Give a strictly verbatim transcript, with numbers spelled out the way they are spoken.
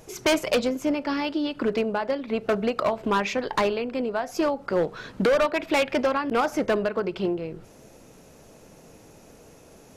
Space agency ने कहा है कि ये कृत्रिम बादल रिपब्लिक ऑफ मार्शल आइलैंड के निवासियों को दो रॉकेट फ्लाइट के दौरान नौ सितंबर को दिखेंगे।